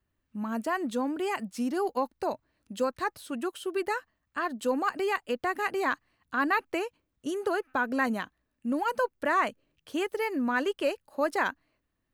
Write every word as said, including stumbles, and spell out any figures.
ᱢᱟᱸᱡᱟᱱ ᱡᱚᱢ ᱨᱮᱭᱟᱜ ᱡᱤᱨᱟᱹᱣ ᱚᱠᱛᱚ ᱡᱚᱛᱷᱟᱛ ᱥᱩᱡᱳᱜᱼᱥᱩᱵᱤᱫᱷᱟ ᱟᱨ ᱡᱚᱢᱟᱜ ᱨᱮᱭᱟᱜ ᱮᱴᱟᱜᱟᱜ ᱨᱮᱭᱟᱜ ᱟᱱᱟᱴ ᱛᱮ ᱤᱧ ᱫᱚᱭ ᱯᱟᱜᱞᱟᱧᱟ ; ᱱᱚᱶᱟ ᱫᱚ ᱯᱨᱟᱭ ᱠᱷᱮᱛ ᱨᱮᱱ ᱢᱟᱹᱞᱤᱠᱼᱮ ᱠᱷᱚᱡᱟ ᱾